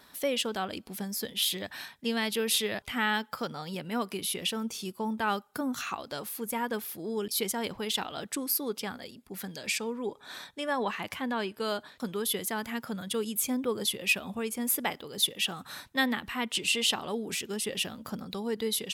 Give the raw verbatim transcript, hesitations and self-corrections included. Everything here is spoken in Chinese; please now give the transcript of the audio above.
费受到了一部分损失，另外就是他可能也没有给学生提供到更好的附加的服务，学校也会少了住宿这样的一部分的收入。另外我还看到一个很多学校他可能就一千多个学生或者一千四百多个学生，那哪怕只是少了五十个学生，可能都会对学生